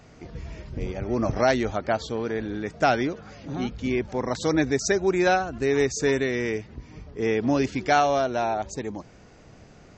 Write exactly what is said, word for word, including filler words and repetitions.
Eh, algunos rayos acá sobre el estadio. Ajá. Y que por razones de seguridad debe ser eh, eh, modificada la ceremonia.